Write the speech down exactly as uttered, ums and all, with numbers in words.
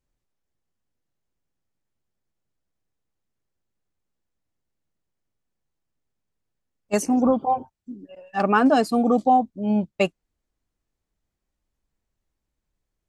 Es un grupo, Armando, es un grupo mm,